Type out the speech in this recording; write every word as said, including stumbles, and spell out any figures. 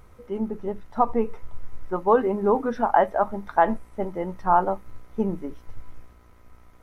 den Begriff Topic sowohl in logischer als auch in transzendentaler Hinsicht.